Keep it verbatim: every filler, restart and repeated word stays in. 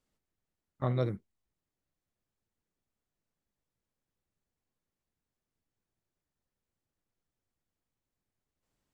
Anladım.